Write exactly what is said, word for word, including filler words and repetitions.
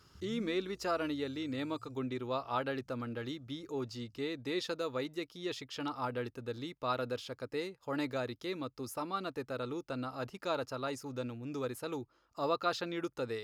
ಈ ಮೇಲ್ವಿಚಾರಣೆಯಲ್ಲಿ ನೇಮಕಗೊಂಡಿರುವ ಆಡಳಿತ ಮಂಡಳಿ ಬಿಓಜಿಗೆ ದೇಶದ ವೈದ್ಯಕೀಯ ಶಿಕ್ಷಣ ಆಡಳಿತದಲ್ಲಿ ಪಾರದರ್ಶಕತೆ, ಹೊಣೆಗಾರಿಕೆ ಮತ್ತು ಸಮಾನತೆ ತರಲು ತನ್ನ ಅಧಿಕಾರ ಚಲಾಯಿಸುವುದನ್ನು ಮುಂದುವರಿಸಲು ಅವಕಾಶ ನೀಡುತ್ತದೆ.